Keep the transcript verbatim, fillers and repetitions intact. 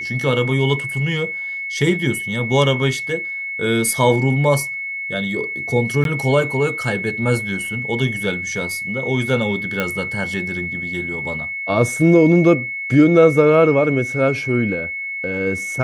Çünkü araba yola tutunuyor. Şey diyorsun ya, bu araba işte e, savrulmaz. Yani yo- kontrolünü kolay kolay kaybetmez diyorsun. O da güzel bir şey aslında. O yüzden Audi biraz daha tercih ederim gibi geliyor bana. Aslında onun da bir yönden zararı var. Mesela şöyle. E,